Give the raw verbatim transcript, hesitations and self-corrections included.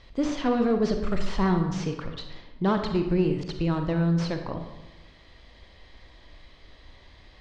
This, however, was a profound secret, not to be breathed beyond their own circle.